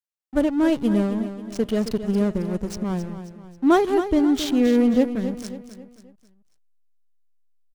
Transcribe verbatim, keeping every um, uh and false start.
But it might, you know, suggested the other with a smile, might have been sheer indifference.